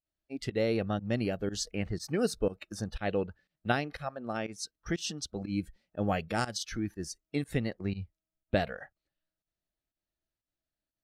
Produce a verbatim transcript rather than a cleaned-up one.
today, among many others, and his newest book is entitled Nine Common Lies Christians Believe and Why God's Truth is Infinitely Better.